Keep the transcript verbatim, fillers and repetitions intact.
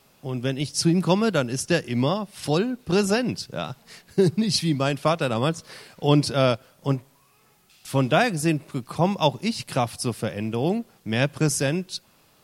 Und wenn ich zu ihm komme, dann ist er immer voll präsent. Ja? Nicht wie mein Vater damals. Und, äh, und von daher gesehen bekomme auch ich Kraft zur Veränderung, mehr präsent